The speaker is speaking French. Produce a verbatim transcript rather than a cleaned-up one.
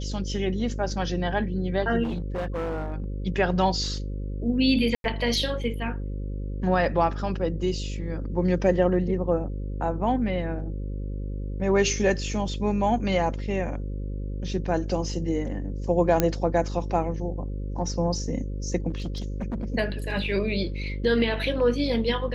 qui sont tirés de livres parce qu'en général, l'univers ah, il oui. est hyper, euh, hyper dense. Oui, des adaptations, c'est ça. Ouais, bon, après, on peut être déçu. Vaut mieux pas lire le livre avant, mais, euh... mais ouais, je suis là-dessus en ce moment. Mais après, euh... j'ai pas le temps. C'est des... faut regarder trois à quatre heures par jour. En ce moment, c'est, c'est compliqué. C'est un peu ça, oui. Non, mais après, moi aussi, j'aime bien regarder